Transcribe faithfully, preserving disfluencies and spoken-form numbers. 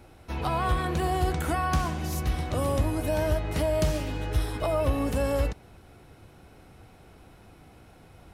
On the cross, oh the pain, oh the